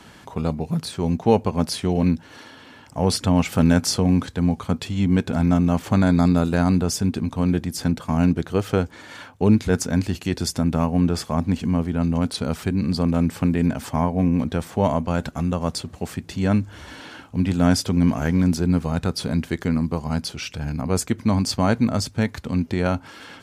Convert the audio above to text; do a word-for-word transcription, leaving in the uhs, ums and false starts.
Kollaboration, Kooperation, Austausch, Vernetzung, Demokratie, Miteinander, voneinander lernen, das sind im Grunde die zentralen Begriffe. Und letztendlich geht es dann darum, das Rad nicht immer wieder neu zu erfinden, sondern von den Erfahrungen und der Vorarbeit anderer zu profitieren, um die Leistung im eigenen Sinne weiterzuentwickeln und bereitzustellen. Aber es gibt noch einen zweiten Aspekt und der